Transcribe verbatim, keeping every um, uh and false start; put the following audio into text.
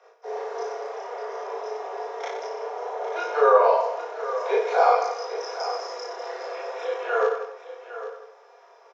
Good girl. Good girl. Good cow. Good cow. Good girl.